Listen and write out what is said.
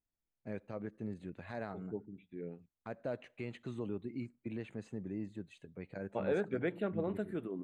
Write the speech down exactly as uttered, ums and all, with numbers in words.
Evet, tabletten izliyordu her Çok anını. korkunçtu ya. Hatta çok genç kız oluyordu. İlk birleşmesini bile izliyordu işte. Bekaret Aa, evet, imgesini bebekken falan izliyordu. takıyordu onu.